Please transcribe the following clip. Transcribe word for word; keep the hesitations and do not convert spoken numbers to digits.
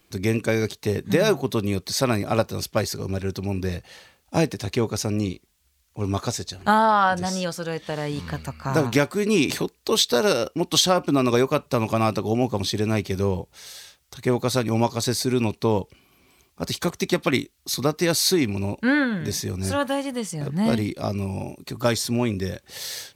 限界が来て、出会うことによってさらに新たなスパイスが生まれると思うんで、あえて竹岡さんに俺任せちゃう。ああ、何を揃えたらいいかとか、うん、だから逆にひょっとしたらもっとシャープなのが良かったのかなとか思うかもしれないけど、竹岡さんにお任せするのと、あと比較的やっぱり育てやすいものですよね、うん、それは大事ですよね。やっぱりあの今日外出も多いんで